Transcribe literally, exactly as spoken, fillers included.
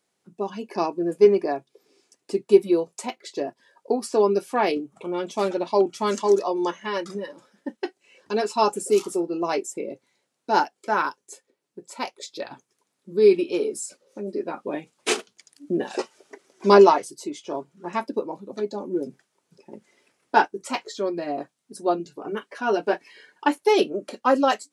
bicarb with the vinegar to give your texture. Also on the frame, and I'm trying to hold, try and hold it on my hand now. I know it's hard to see because all the lights here, but that, the texture really is. I can do it that way. No, my lights are too strong. I have to put them on. I've got a very dark room. Okay, but the texture on there is wonderful, and that colour. But I think I'd like to